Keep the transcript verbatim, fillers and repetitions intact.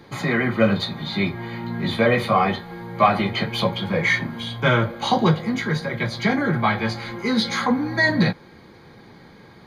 The theory of relativity is verified by the eclipse observations. The public interest that gets generated by this is tremendous.